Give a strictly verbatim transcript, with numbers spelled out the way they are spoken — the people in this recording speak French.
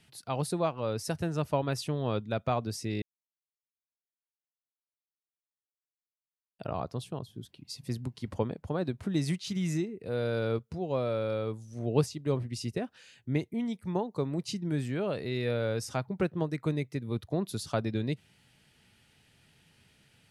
à recevoir euh, certaines informations euh, de la part de ces... Alors attention, hein, c'est Facebook qui promet, promet de ne plus les utiliser euh, pour euh, vous recibler en publicitaire, mais uniquement comme outil de mesure et euh, sera complètement déconnecté de votre compte. Ce sera des données